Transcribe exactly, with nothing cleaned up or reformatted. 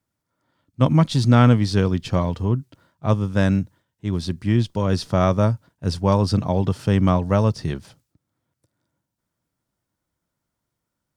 Not much is known of his early childhood, other than he was abused by his father as well as an older female relative.